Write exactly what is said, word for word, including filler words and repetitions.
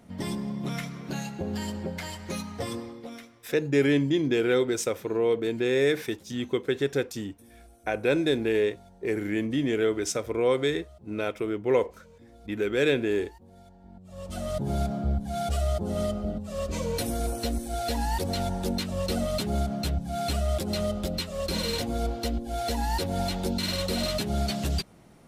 fedde rendinde rewɓe safroɓe nde fecci ko pecce tati adande nde rendini rewɓe safroɓe natoɓe bloc ɗiɗaɓere nde